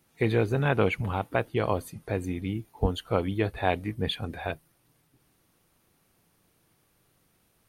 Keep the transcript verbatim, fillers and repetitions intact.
اجازه نداشت محبت یا آسیبپذیری، کنجکاوی یا تردید نشان دهد.